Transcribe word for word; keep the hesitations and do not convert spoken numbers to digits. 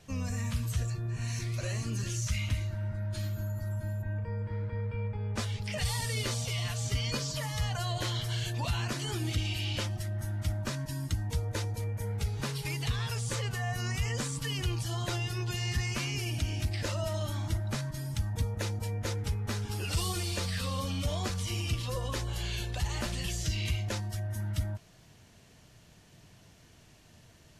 prendersi. Credi sia sincero, guardami. Fidarsi dell'istinto in bilico. L'unico motivo, perdersi.